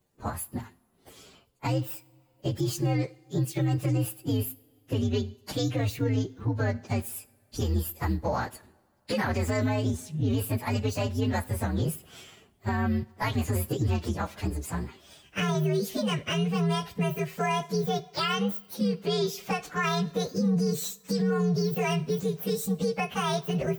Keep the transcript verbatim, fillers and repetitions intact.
Postner. Als Additional Instrumentalist ist der liebe Gregor Schulli-Hubert als Pianist an Bord. Genau, der soll mal, ich, wir wissen jetzt alle Bescheid, was der Song ist. Ähm, Agnes, was ist der inhaltlich aufgefallen zum Song? Also ich finde, am Anfang merkt man sofort diese ganz typisch verträumte Indie-Stimmung, die so ein bisschen zwischen Bieberkeit und